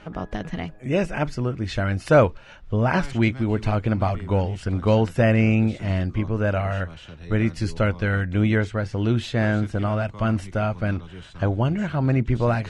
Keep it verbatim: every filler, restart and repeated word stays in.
about that today. Yes, absolutely, Sharon. So last week we were talking about goals and goal setting and people that are ready to start their New Year's resolutions and all that fun stuff. And I wonder how many people actually